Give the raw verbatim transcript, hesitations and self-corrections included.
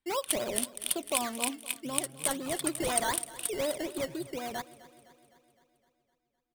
No sé, supongo. No, tal vez yo quisiera. Yo, yo quisiera.